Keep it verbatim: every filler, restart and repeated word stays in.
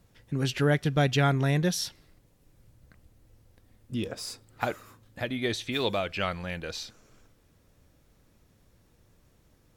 and was directed by John Landis. Yes. How how do you guys feel about John Landis?